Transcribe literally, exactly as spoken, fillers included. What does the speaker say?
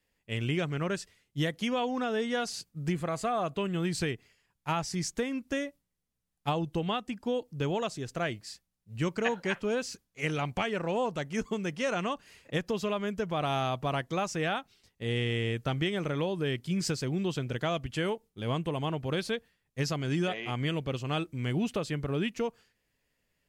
en ligas menores. Y aquí va una de ellas disfrazada, Toño, dice, asistente automático de bolas y strikes. Yo creo que esto es el umpire robot, aquí donde quiera, ¿no? Esto solamente para, para clase A. Eh, también el reloj de quince segundos entre cada picheo. Levanto la mano por ese. Esa medida, sí, a mí en lo personal me gusta, siempre lo he dicho.